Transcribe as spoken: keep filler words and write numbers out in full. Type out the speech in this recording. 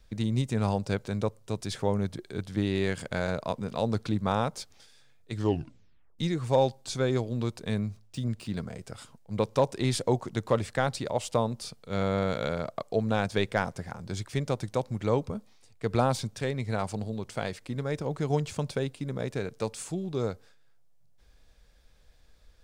die je niet in de hand hebt. En dat, dat is gewoon het, het weer, uh, een ander klimaat. Ik wil in ieder geval tweehonderdtien kilometer. Omdat dat is ook de kwalificatieafstand uh, om naar het W K te gaan. Dus ik vind dat ik dat moet lopen. Ik heb laatst een training gedaan van honderdvijf kilometer. Ook een rondje van twee kilometer. Dat voelde...